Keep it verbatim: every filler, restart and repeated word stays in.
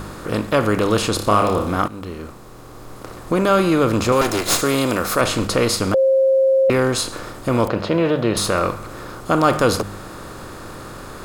and every delicious bottle of Mountain Dew. We know you have enjoyed the extreme and refreshing taste of Mountain Dew for years and will continue to do so. Unlike those